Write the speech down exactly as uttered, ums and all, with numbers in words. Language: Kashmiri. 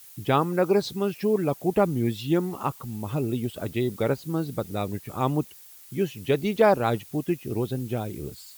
جامنگرس منٛز چھُ لکھوٹا میوٗزیم، اکھ محل یُس عجٲئب گھرس منٛز بدلاونہٕ چھُ آمُت، یُس جدیجا راجپوتٕچ روزن جاۓ ٲس۔